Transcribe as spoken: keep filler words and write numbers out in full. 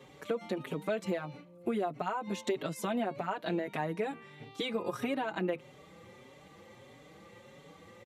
Club dem Club Voltaire. Uja Bar besteht aus Sonja Barth an der Geige, Diego Ojeda an der